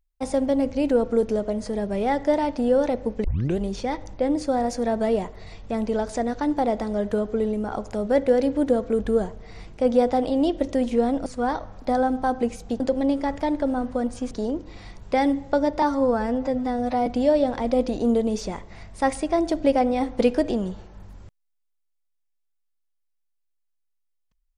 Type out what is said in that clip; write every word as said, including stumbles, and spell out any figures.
S M P Negeri dua puluh delapan Surabaya ke Radio Republik Indonesia dan Suara Surabaya yang dilaksanakan pada tanggal dua puluh lima Oktober dua ribu dua puluh dua. Kegiatan ini bertujuan siswa dalam public speaking untuk meningkatkan kemampuan speaking dan pengetahuan tentang radio yang ada di Indonesia. Saksikan cuplikannya berikut ini.